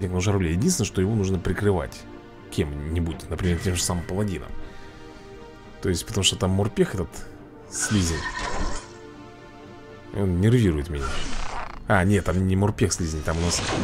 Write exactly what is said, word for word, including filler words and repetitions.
Ну, журавли. Единственное, что его нужно прикрывать кем-нибудь, например, тем же самым паладином. То есть, потому что там морпех этот слизень, он нервирует меня. А, нет, там не морпех слизень, там у нас